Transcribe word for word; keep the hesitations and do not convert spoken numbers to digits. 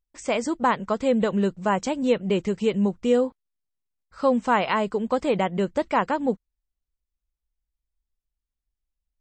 sẽ giúp bạn có thêm động lực và trách nhiệm để thực hiện mục tiêu. Không phải ai cũng có thể đạt được tất cả các mục